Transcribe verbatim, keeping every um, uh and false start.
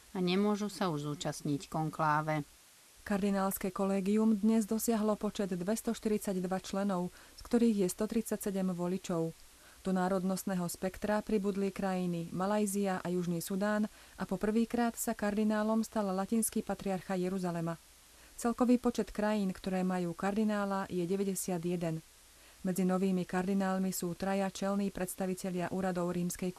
a nemôžu sa už zúčastniť konkláve. Kardinálske kolégium dnes dosiahlo počet dvestoštyridsaťdva členov, z ktorých je stotridsaťsedem voličov. Do národnostného spektra pribudli krajiny Malajzia a Južný Sudán a po prvýkrát sa kardinálom stal latinský patriarcha Jeruzalema. Celkový počet krajín, ktoré majú kardinála, je deväťdesiatjeden. Medzi novými kardinálmi sú traja čelní predstavitelia úradov rímskej